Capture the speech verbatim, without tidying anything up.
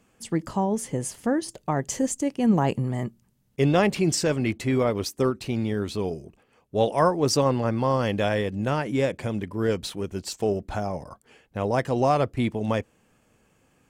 recalls his first artistic enlightenment. In nineteen seventy-two, I was thirteen years old. While art was on my mind, I had not yet come to grips with its full power. Now, like a lot of people, my